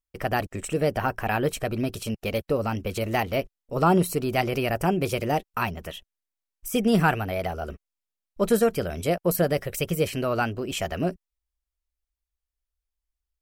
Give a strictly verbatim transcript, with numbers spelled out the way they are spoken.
kadar güçlü ve daha kararlı çıkabilmek için gerekli olan becerilerle olağanüstü liderleri yaratan beceriler aynıdır. Sidney Harman'ı ele alalım. otuz dört yıl önce o sırada kırk sekiz yaşında olan bu iş adamı